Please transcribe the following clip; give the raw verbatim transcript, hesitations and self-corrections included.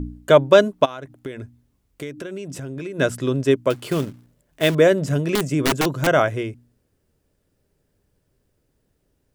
Cubbon park पिणु केतिरनि ई झंगली नसुलनि जे पखियुनि ऐं ॿियनि झंगली जीव जो घरु आहे।